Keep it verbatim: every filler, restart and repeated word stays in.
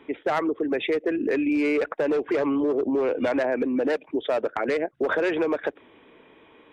يستعملوا في المشاتل اللي اقتنوا فيها معناها من منابت مصادق عليها، وخرجنا ما